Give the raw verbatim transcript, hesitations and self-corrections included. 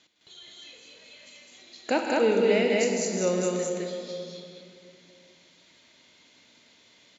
как появляются звезды